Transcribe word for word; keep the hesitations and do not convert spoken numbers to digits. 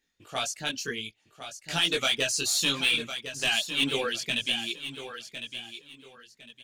cross country, cross kind of, I guess, assuming kind of, I guess, that assuming indoor is going to be indoor is going to be indoor is going to be.